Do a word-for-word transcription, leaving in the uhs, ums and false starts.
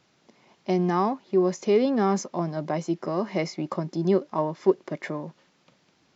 and now he was tailing us on a bicycle as we continued our foot patrol